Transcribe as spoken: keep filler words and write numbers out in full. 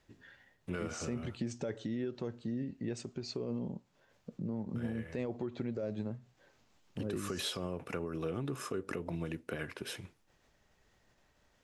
Uhum. E sempre quis estar aqui, eu tô aqui, e essa pessoa não, não, não é. tem a oportunidade, né? E Mas... tu foi só pra Orlando ou foi pra alguma ali perto, assim?